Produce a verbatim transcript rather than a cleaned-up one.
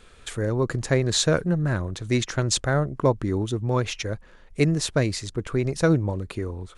atmosphere will contain a certain amount of these transparent globules of moisture in the spaces between its own molecules.